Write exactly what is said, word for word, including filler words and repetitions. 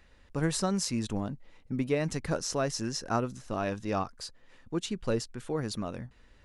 But her son seized one, and began to cut slices out of the thigh of the ox, which he placed before his mother.